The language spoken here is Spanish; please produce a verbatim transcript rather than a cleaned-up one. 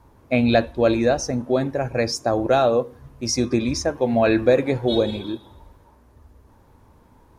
En la actualidad se encuentra restaurado y se utiliza como albergue juvenil.